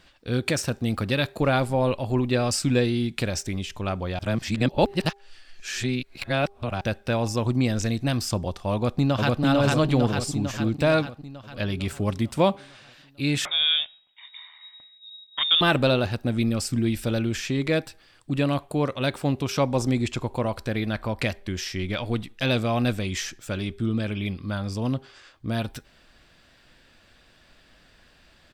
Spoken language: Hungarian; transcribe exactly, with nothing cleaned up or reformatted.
Kezdhetnénk a gyerekkorával, ahol ugye a szülei keresztény iskolába jár. Tette azzal, hogy milyen zenét nem szabad hallgatni. Na hát nála ez nagyon rosszul sült el, eléggé fordítva, és már bele lehetne vinni a szülői felelősséget, ugyanakkor a legfontosabb az mégiscsak a karakterének a kettőssége, ahogy eleve a neve is felépül, Marilyn Manson, mert